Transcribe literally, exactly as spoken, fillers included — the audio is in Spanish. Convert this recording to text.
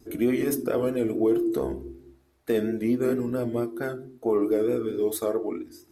La criolla estaba en el huerto, tendida en una hamaca colgada de dos árboles.